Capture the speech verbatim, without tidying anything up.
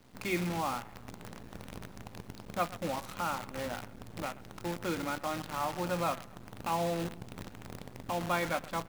กินว่ะแบบหัวขาดเลยอ่ะแบบกูตื่นมาตอนเช้ากูจะแบบเอาเอาใบแบบช็อป